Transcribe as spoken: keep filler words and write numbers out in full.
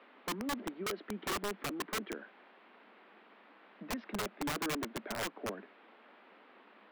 Remove the U S B cable from the printer. Disconnect the other end of the power cord.